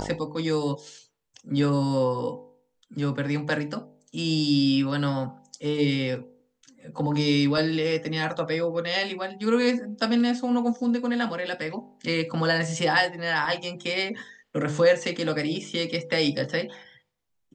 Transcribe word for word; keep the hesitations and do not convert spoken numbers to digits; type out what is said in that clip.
Hace poco yo, yo, yo perdí un perrito y bueno, eh, como que igual eh, tenía harto apego con él, igual yo creo que también eso uno confunde con el amor, el apego, eh, como la necesidad de tener a alguien que lo refuerce, que lo acaricie, que esté ahí, ¿cachai?